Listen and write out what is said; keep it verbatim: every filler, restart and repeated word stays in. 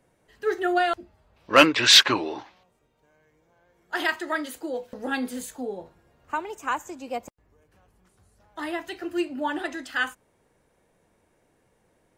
There's no way I'll... Run to school. I have to run to school. Run to school. How many tasks did you get to... I have to complete one hundred tasks.